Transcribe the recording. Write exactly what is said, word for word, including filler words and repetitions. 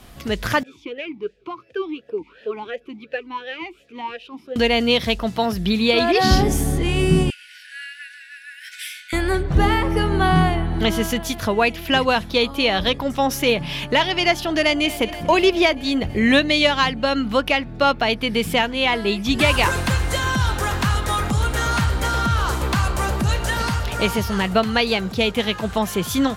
traditionnel de Porto Rico. Pour le reste du palmarès, la chanson de l'année récompense Billie Eilish. Et c'est ce titre White Flower qui a été récompensé. La révélation de l'année, c'est Olivia Dean. Le meilleur album vocal pop a été décerné à Lady Gaga. Et c'est son album Mayhem qui a été récompensé. Sinon,